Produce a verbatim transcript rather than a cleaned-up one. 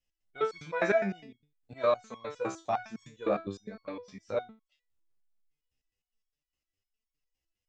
eu assisto mais anime em relação a essas partes assim, de lá do ocidental, assim, sabe?